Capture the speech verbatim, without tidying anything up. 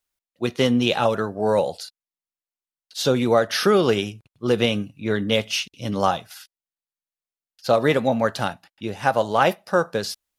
within the outer world. So you are truly living your niche in life. So I'll read it one more time. You have a life purpose